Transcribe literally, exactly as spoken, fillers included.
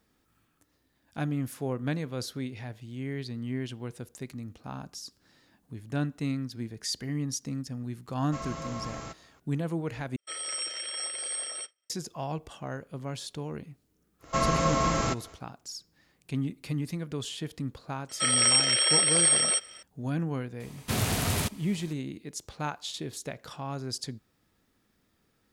I mean, for many of us, we have years and years worth of thickening plots. We've done things, we've experienced things, and we've gone through things that we never would have. This is all part of our story. So can you think of those plots? Can you, can you think of those shifting plots in your life? What were they? When were they? Usually it's plot shifts that cause us to